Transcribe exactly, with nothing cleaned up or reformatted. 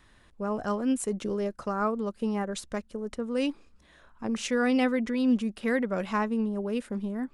"Well, Ellen," said Julia Cloud, looking at her speculatively, "I'm sure I never dreamed you cared about having me away from here."